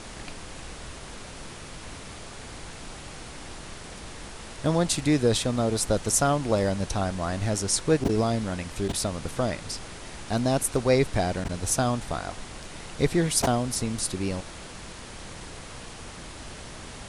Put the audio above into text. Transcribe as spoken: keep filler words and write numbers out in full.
And once you do this, you'll notice that the sound layer on the timeline has a squiggly line running through some of the frames, and that's the wave pattern of the sound file. If your sound seems to be